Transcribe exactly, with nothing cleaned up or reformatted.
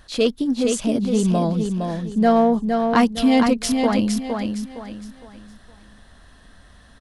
Shaking his head, he moans, "No, no, I can't explain."